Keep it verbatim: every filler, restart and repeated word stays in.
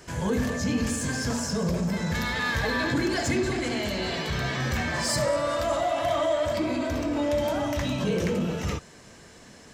어찌 사셨어 아이고 우리가 제일 좋네